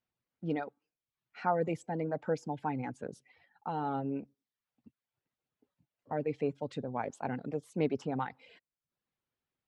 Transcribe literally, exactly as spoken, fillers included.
you know, how are they spending their personal finances? Um, are they faithful to their wives? I don't know. That's maybe T M I.